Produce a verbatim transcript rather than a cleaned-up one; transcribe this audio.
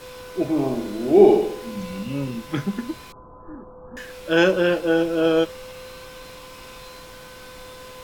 โอ้โหเออเออเออเออ